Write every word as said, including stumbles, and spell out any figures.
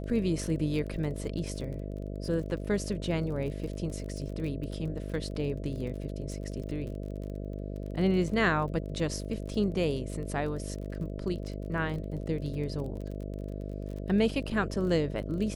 Previously, the year commenced at Easter, so that the first of January fifteen sixty-three became the first day of the year fifteen sixty-three. And it is now but just fifteen days since I was complete nine and thirty years old. I make account to live at least